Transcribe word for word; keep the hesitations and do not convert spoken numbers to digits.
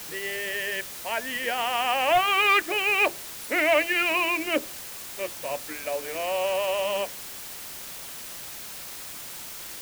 Les faliages verjüngen, das applaudira.